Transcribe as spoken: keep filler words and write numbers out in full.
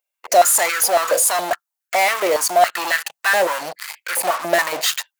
It does say as well that some areas might be left barren if not managed